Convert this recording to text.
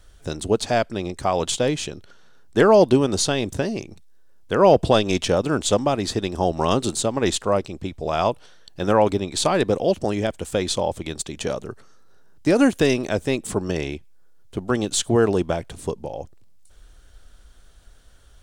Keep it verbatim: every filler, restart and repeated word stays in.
what's happening in College Station, they're all doing the same thing. They're all playing each other, and somebody's hitting home runs, and somebody's striking people out, and they're all getting excited, but ultimately you have to face off against each other. The other thing, I think, for me, to bring it squarely back to football,